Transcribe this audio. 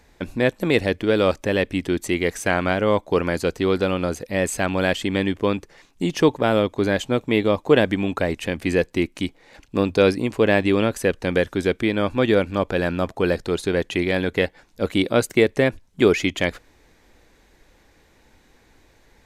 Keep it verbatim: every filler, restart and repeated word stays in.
Mert nem érhető el a telepítő cégek számára a kormányzati oldalon az elszámolási menüpont, így sok vállalkozásnak még a korábbi munkáit sem fizették ki, mondta az Inforádiónak szeptember közepén a Magyar Napelem Napkollektor Szövetség elnöke, aki azt kérte, gyorsítsák